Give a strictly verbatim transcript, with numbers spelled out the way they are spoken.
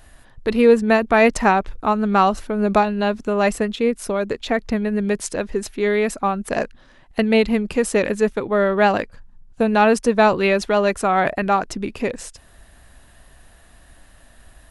But he was met by a tap on the mouth from the button of the licentiate's sword that checked him in the midst of his furious onset, and made him kiss it as if it were a relic, though not as devoutly as relics are and ought to be kissed.